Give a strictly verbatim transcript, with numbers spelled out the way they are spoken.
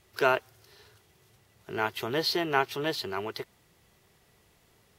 got a notch on this end, notch on this end. I'm going to take